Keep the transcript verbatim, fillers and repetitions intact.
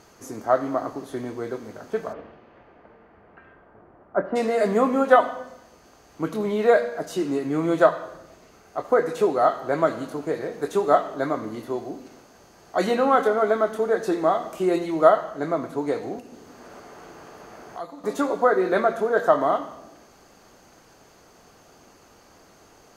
สินค้าพิมาအခုဆွေးနွေးပွဲလုပ်နေတာဖြစ်ပါတယ်အခြေအနေအမျိုးမျိုးကြောင့်မတူညီတဲ့အခြေအနေအမျိုးမျိုးကြောင့်အဖွဲ့တချို့ကလက်မှတ်ရေးထိုးခဲ့တယ်တချို့ကလက်မှတ်မရေးထိုးဘူးအရင်တော့ကျွန်တော်လက်မှတ်ထိုးတဲ့အချိန်မှာ K N U ကလက်မှတ်မထိုးခဲ့ဘူးအခုတချို့အဖွဲ့တွေလက်မှတ်ထိုးတဲ့အခါမှာ